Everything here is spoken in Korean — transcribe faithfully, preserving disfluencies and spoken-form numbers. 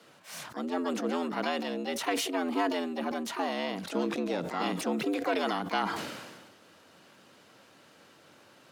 언제 한번 조정은 받아야 되는데 차익 실현해야 되는데 하던 차에 좋은 핑계였다. 네, 좋은 핑계거리가 나왔다.